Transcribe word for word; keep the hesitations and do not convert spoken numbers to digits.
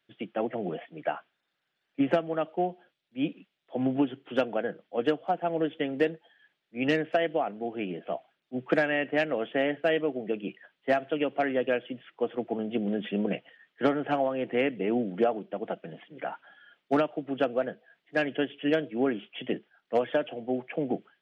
수 있다고 경고했습니다. 리사 모나코 미 법무부 부장관은 어제 화상으로 진행된 뮌헨 사이버 안보 회의에서 우크라이나에 대한 러시아의 사이버 공격이 제약적 여파를 이야기할 수 있을 것으로 보는지 묻는 질문에 그런 상황에 대해 매우 우려하고 있다고 답변했습니다. 모나코 부장관은 지난 이천십칠 년 유월 이십칠일 러시아 정보국 총국